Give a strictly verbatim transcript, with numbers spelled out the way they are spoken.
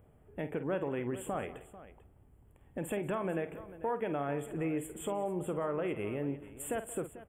and could readily recite. And Saint Dominic organized these Psalms of Our Lady in sets of